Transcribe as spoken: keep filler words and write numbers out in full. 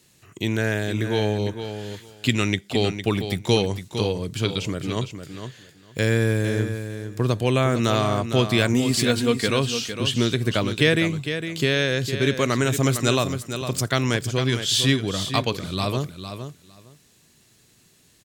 Είναι, είναι λίγο, λίγο κοινωνικό-πολιτικό κοινωνικό, το επεισόδιο το σημερινό. Το σημερινό. Ε, ε, πρώτα απ' όλα να, να πω ότι ανοίγει σιγά σιγά ο καιρός, που σημαίνει ότι έχετε καλοκαίρι, καλοκαίρι και σε περίπου ένα μήνα θα είμαστε στην Ελλάδα. Οπότε θα κάνουμε επεισόδιο σίγουρα από την Ελλάδα.